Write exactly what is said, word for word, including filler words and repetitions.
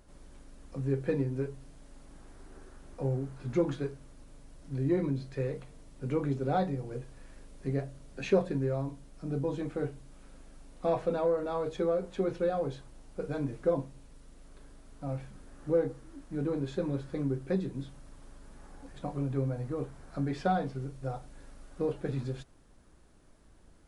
of the opinion that oh, the drugs that the humans take, the druggies that I deal with, they get a shot in the arm and they're buzzing for half an hour, an hour, two, two or three hours, but then they've gone. Now, if we're, you're doing the similar thing with pigeons, it's not going to do them any good. And besides that, those pigeons have